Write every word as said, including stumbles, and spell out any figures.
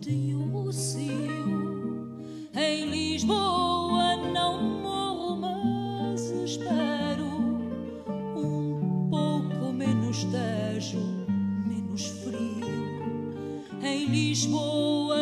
Tenho o cio em Lisboa, não morro, mas espero um pouco menos tejo, menos frio. Em Lisboa